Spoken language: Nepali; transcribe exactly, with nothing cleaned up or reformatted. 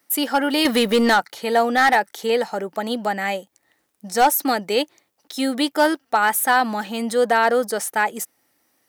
नाजीहरूले विभिन्न खेलौना र खेलहरू पनि बनाए, जसमध्ये क्युबिकल पासा मोहेन्जोदारो जस्ता